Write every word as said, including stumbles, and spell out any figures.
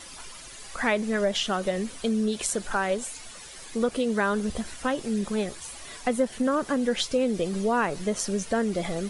cried Vereshchagin in meek surprise, looking round with a frightened glance, as if not understanding why this was done to him.